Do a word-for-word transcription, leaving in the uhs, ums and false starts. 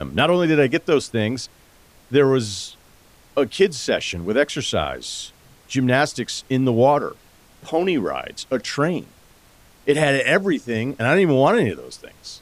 Not only did I get those things, there was a kids session with exercise, gymnastics in the water, pony rides, a train. It had everything, and I didn't even want any of those things.